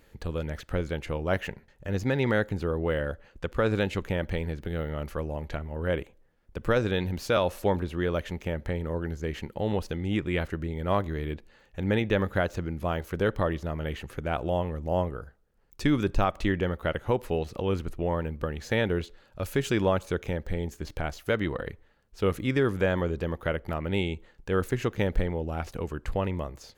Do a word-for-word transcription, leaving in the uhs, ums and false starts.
until the next presidential election. And as many Americans are aware, the presidential campaign has been going on for a long time already. The president himself formed his re-election campaign organization almost immediately after being inaugurated, and many Democrats have been vying for their party's nomination for that long or longer. Two of the top-tier Democratic hopefuls, Elizabeth Warren and Bernie Sanders, officially launched their campaigns this past February. So if either of them are the Democratic nominee, their official campaign will last over twenty months.